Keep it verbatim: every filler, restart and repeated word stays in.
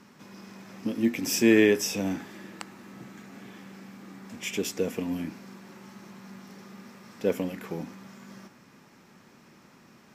But you can see it's uh, it's just definitely definitely cool.